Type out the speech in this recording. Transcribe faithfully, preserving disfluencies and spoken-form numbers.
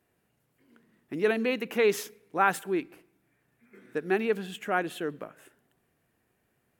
And yet I made the case last week that many of us try to serve both.